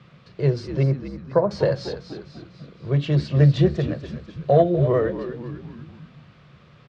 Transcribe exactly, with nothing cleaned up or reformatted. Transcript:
is the process which is legitimate, overt,